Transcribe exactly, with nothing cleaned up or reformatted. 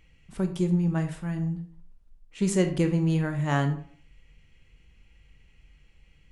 "Forgive me, my friend," she said, giving me her hand.